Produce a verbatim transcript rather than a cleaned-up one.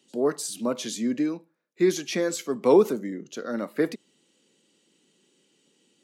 sports as much as you do, here's a chance for both of you to earn a fifty